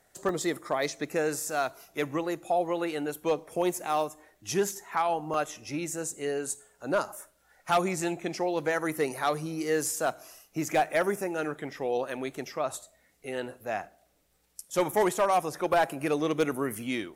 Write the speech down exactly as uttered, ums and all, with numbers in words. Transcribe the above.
supremacy of Christ because uh, it really, Paul really in this book points out just how much Jesus is enough, how he's in control of everything, how he is, uh, he's got everything under control, and we can trust in that. So before we start off, let's go back and get a little bit of review.